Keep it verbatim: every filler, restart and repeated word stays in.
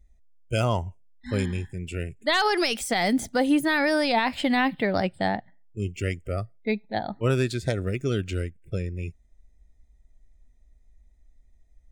Bell play Nathan Drake. That would make sense, but he's not really an action actor like that. Ooh, Drake Bell? Drake Bell. What if they just had regular Drake play Nathan?